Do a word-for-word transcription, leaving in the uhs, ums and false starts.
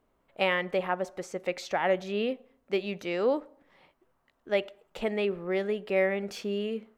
and they have a specific strategy that you do, like, can they really guarantee